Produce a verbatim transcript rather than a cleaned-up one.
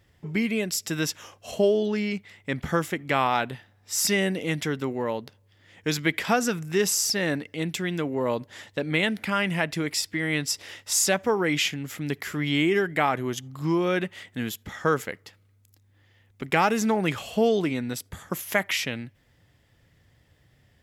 Obedience to this holy and perfect God, sin entered the world. It was because of this sin entering the world that mankind had to experience separation from the Creator God who was good and who was perfect. But God isn't only holy in this perfection,